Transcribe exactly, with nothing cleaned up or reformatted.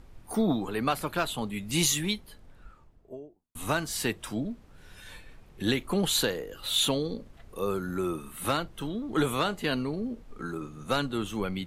cours, les masterclass sont du dix-huit au vingt-sept août. Les concerts sont euh, le vingt août, le vingt et un août, le vingt-deux août à midi.